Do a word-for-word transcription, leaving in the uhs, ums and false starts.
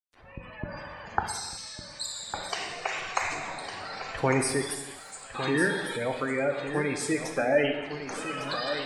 twenty-six here, they'll free up twenty-six to eight.